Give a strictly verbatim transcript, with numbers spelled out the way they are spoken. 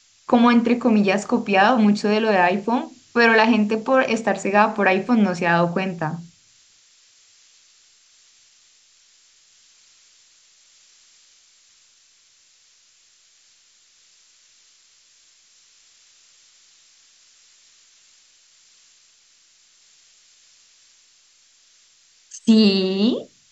como entre comillas copiado mucho de lo de iPhone, pero la gente por estar cegada por iPhone no se ha dado cuenta. Sí,